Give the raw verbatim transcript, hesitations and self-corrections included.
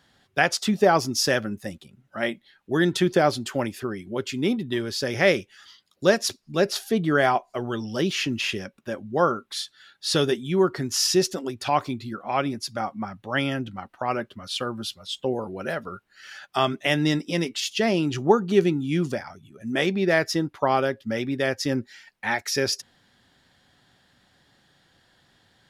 That's two thousand seven thinking, right? We're in two thousand twenty-three. What you need to do is say, hey, let's, let's figure out a relationship that works so that you are consistently talking to your audience about my brand, my product, my service, my store, whatever. Um, and then in exchange, we're giving you value. And maybe that's in product, maybe that's in access to